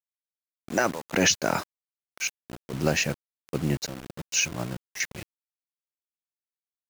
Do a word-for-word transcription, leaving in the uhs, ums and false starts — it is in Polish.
na bok reszta Podlasiak podniecony zatrzymanym uśmiechem.